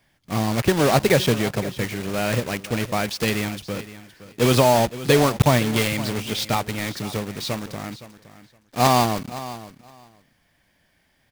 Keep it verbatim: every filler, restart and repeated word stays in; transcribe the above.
Um, I can't remember. I think I showed you a couple pictures of that. I hit like twenty-five stadiums, but it was all, they weren't playing games. It was just stopping in because it was over the summertime. Um,